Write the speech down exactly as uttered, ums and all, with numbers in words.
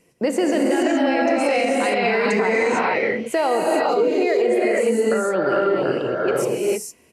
This is another way to say I'm very tired. So the key here is this early. It's